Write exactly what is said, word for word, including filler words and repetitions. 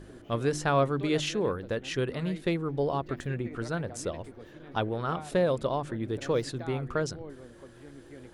Of this, however, be assured that should any favorable opportunity present itself, I will not fail to offer you the choice of being present.